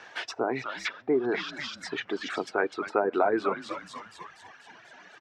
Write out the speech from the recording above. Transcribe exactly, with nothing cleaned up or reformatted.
Seine Stimme zischte sich von Zeit zu Zeit leise.